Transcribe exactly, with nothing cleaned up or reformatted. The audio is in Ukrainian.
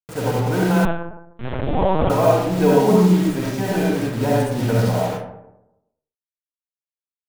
Це повинна ідеології священної християнської держави.